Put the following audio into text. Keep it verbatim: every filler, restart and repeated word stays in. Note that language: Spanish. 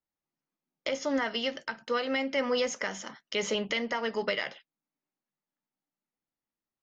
Es una vid actualmente muy escasa, que se intenta recuperar.